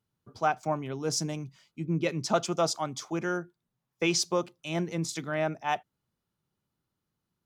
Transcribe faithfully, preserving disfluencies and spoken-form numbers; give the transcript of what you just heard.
platform you're listening. You can get in touch with us on Twitter, Facebook, and Instagram at